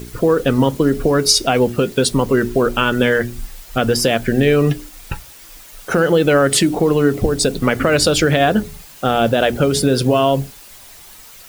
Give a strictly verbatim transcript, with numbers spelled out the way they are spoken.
report and monthly reports. I will put this monthly report on there uh, this afternoon. Currently, there are two quarterly reports that my predecessor had uh, that I posted as well.